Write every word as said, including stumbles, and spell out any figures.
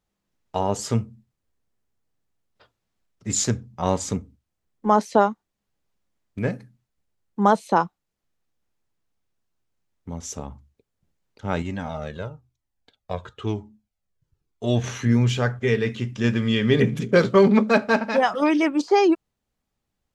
Asım. İsim. Asım. Masa. Ne? Masa. Masa. Ha, yine aile. Aktu. Of, yumuşak bir ele kitledim, yemin ediyorum. Ya öyle bir şey yok.